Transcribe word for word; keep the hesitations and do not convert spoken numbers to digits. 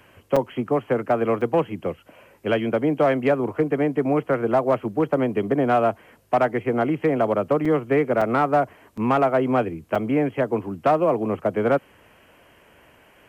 tóxicos cerca de los depósitos. El ayuntamiento ha enviado urgentemente muestras del agua supuestamente envenenada para que se analice en laboratorios de Granada, Málaga y Madrid. También se ha consultado a algunos catedráticos